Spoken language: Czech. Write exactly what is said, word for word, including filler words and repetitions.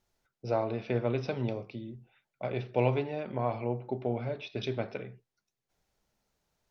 Záliv je velice mělký a i v polovině má hloubku pouhé čtyři metry.